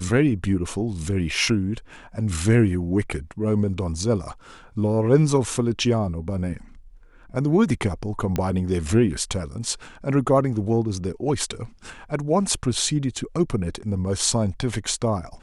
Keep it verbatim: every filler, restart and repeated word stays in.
very beautiful, very shrewd, and very wicked Roman donzella, Lorenzo Feliciano by name. And the worthy couple, combining their various talents and regarding the world as their oyster, at once proceeded to open it in the most scientific style,